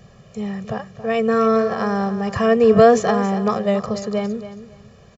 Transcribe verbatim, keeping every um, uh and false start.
Yeah, but right now uh, my current neighbors are not very close to them.